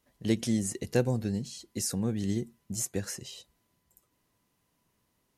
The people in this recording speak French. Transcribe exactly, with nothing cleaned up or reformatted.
L'église est abandonnée et son mobilier dispersé.